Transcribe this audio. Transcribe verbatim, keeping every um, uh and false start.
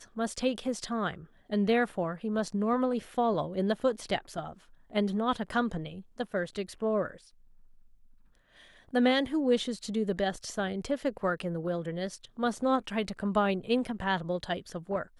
must take his time, and therefore he must normally follow in the footsteps of, and not accompany, the first explorers. The man who wishes to do the best scientific work in the wilderness must not try to combine incompatible types of work.